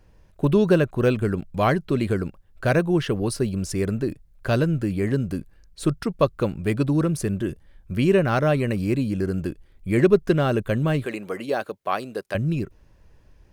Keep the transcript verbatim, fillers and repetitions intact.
குதூகலக் குரல்களும் வாழ்த்தொலிகளும் கரகோஷ ஓசையும் சேர்ந்து கலந்து எழுந்து சுற்றுப் பக்கம் வெகு தூரம் சென்று வீரநாராயண ஏரியிலிருந்து எழுபத்து நாலு கண்மாய்களின் வழியாகப் பாய்ந்த தண்ணீர்.